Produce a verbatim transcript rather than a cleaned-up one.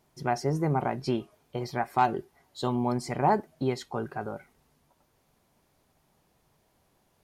Les bases de Marratxí, Es Rafal, Son Montserrat i Es Colcador.